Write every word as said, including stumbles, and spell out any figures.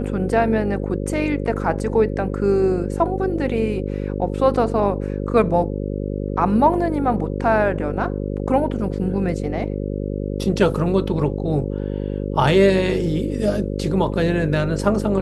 존재하면은 고체일 때 가지고 있던 그 성분들이 없어져서 그걸 먹, 안 먹는 이만 못하려나? 그런 것도 좀 궁금해지네. 진짜 그런 것도 그렇고, 아예 이, 지금 아까 전에 나는 상상을